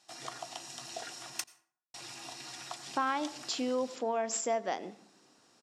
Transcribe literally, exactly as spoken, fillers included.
five two four seven